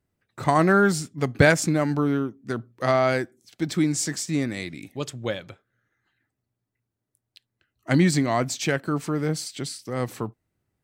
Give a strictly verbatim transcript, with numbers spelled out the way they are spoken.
Connor's the best number. They're uh, it's between sixty and eighty. What's Webb? I'm using Odds Checker for this, just uh, for